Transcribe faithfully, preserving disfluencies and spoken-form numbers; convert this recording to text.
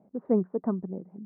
The Sphinx accompanied him.